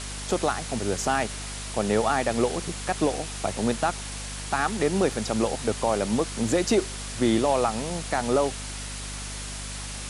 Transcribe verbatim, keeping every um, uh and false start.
chốt lãi không phải rửa sai. Còn nếu ai đang lỗ thì cắt lỗ phải có nguyên tắc. tám đến mười phần trăm lỗ được coi là mức dễ chịu vì lo lắng càng lâu